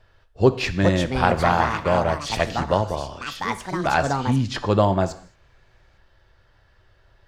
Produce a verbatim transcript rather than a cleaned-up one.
حکم پروردگارت شکیبا باش و از هیچ کدام از